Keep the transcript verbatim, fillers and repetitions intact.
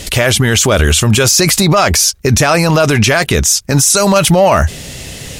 Cashmere sweaters from just sixty bucks, Italian leather jackets, and so much more.